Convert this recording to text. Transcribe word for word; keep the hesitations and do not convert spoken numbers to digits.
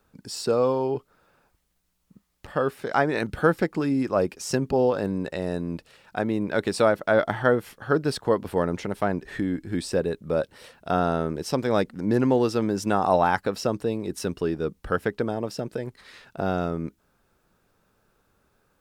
so perfect. I mean, and perfectly like simple and and I mean, okay. So I've I have heard this quote before, and I'm trying to find who who said it, but um, it's something like minimalism is not a lack of something; it's simply the perfect amount of something. Um,